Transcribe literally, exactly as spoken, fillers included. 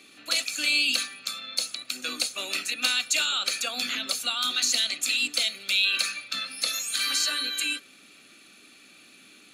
With glee, those bones in my jaw don't have a flaw, my shiny teeth and me. My shiny teeth.